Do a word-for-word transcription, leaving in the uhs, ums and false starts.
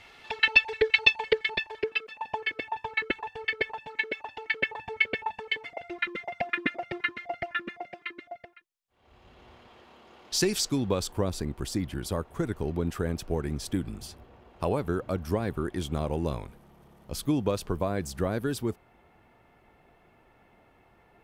Safe school bus crossing procedures are critical when transporting students. However, a driver is not alone. A school bus provides drivers with